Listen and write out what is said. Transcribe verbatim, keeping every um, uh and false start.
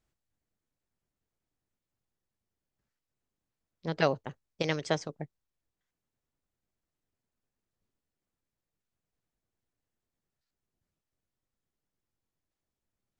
No te gusta. Tiene mucho azúcar.